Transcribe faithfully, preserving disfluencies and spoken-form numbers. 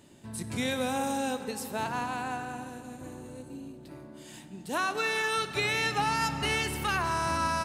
to give up this fight, and I will give up this fight.